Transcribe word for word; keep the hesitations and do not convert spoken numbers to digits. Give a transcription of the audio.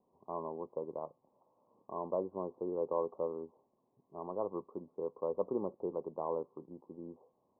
I don't know, we'll check it out. Um, but I just want to show you like all the covers. Um, I got it for a pretty fair price. I pretty much paid like a dollar for each of these.